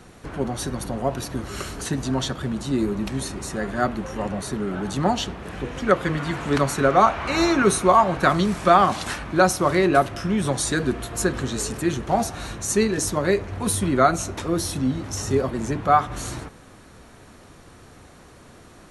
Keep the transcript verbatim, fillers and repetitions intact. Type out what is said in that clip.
pour danser dans cet endroit parce que c'est le dimanche après-midi et au début c'est agréable de pouvoir danser le, le dimanche. Donc tout l'après-midi vous pouvez danser là-bas et le soir on termine par la soirée la plus ancienne de toutes celles que j'ai citées je pense. C'est les soirées O'Sullivan's. O'Sully, c'est organisé par